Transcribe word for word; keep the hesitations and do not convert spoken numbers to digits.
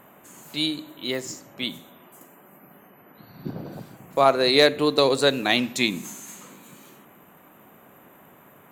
T S P for the year two thousand nineteen.